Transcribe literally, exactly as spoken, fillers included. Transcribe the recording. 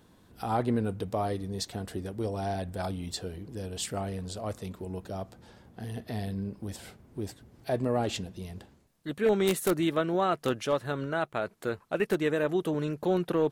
argument of debate in this country that we'll add value to, that Australians, I think, will look up and, and with with admiration at the end. Il primo ministro di Vanuatu, Jotham Napat, ha detto di aver avuto un incontro